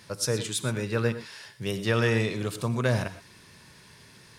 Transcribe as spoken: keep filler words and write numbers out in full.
Když už jsme věděli, věděli, kdo v tom bude hrát.